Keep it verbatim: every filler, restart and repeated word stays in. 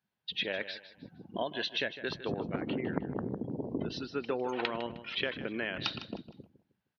checks. I'll just check this door back here. This is the door where I'll check the nest.